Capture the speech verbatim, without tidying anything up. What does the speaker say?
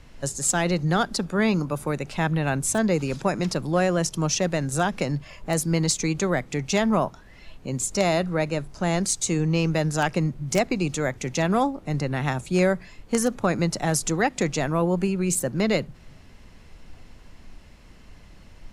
has decided not to bring before the cabinet on Sunday the appointment of loyalist Moshe Ben Zaken as Ministry Director General. Instead, Regev plans to name Ben Zaken Deputy Director General, and in a half year, his appointment as Director General will be resubmitted.